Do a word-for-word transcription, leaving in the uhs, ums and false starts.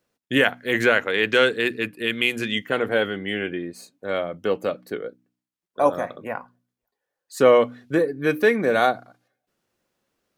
Yeah, exactly. It does. It, it, it means that you kind of have immunities uh, built up to it. Okay. Um, yeah. So the the thing that I